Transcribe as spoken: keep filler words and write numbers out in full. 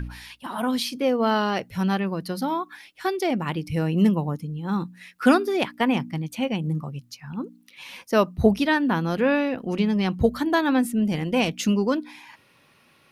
여러 시대와 변화를 거쳐서 현재의 말이 되어 있는 거거든요. 그런 데서 약간의, 약간의 차이가 있는 거겠죠. 그래서 복이란 단어를 우리는 그냥 복 한 단어만 쓰면 되는데 중국은